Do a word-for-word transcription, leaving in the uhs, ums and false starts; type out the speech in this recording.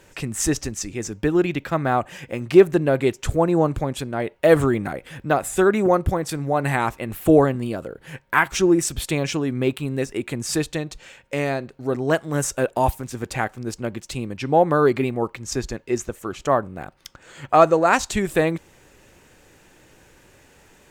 consistency, his ability to come out and give the Nuggets twenty-one points a night every night, not thirty-one points in one half and four in the other, actually substantially making this a consistent and relentless offensive attack from this Nuggets team. And Jamal Murray getting more consistent is the first start in that. Uh, the last two things